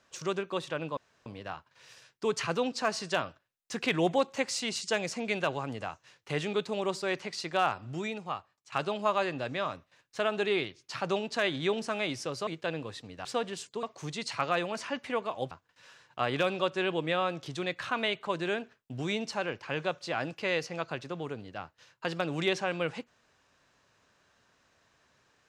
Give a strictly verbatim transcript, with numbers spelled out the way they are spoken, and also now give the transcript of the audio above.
줄어들 것이라는 겁니다. 또 자동차 시장, 특히 로봇택시 시장이 생긴다고 합니다. 대중교통으로서의 택시가 무인화, 자동화가 된다면 사람들이 자동차의 이용상에 있어서 있다는 것입니다. 없어질 수도 굳이 자가용을 살 필요가 없다. 아, 이런 것들을 보면 기존의 카메이커들은 무인차를 달갑지 않게 생각할지도 모릅니다. 하지만 우리의 삶을 획